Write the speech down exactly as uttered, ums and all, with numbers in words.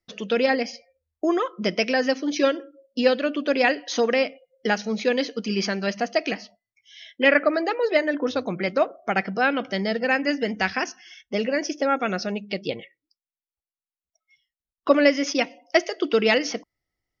tutoriales, uno de teclas de función y otro tutorial sobre las funciones utilizando estas teclas. Les recomendamos vean el curso completo para que puedan obtener grandes ventajas del gran sistema Panasonic que tienen. Como les decía, este tutorial se